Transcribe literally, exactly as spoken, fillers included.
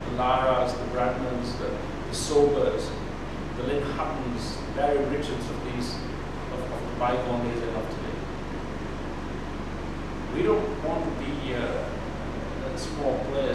The Laras, the Bradmans, the, the Sobers, the Lynn Huttons, Barry Richards of these, of, of the bygone days and of today. We don't want to be uh, a small player.